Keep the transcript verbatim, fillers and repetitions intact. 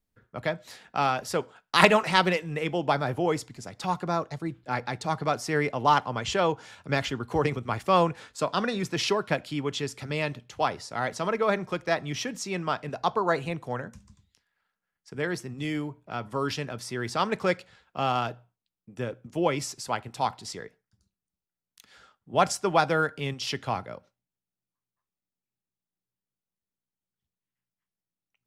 Okay. Uh, so I don't have it enabled by my voice because I talk about every, I, I talk about Siri a lot on my show. I'm actually recording with my phone. So I'm going to use the shortcut key, which is command twice. All right. So I'm going to go ahead and click that, and you should see in my, in the upper right-hand corner. So there is the new uh, version of Siri. So I'm going to click uh, the voice so I can talk to Siri. What's the weather in Chicago?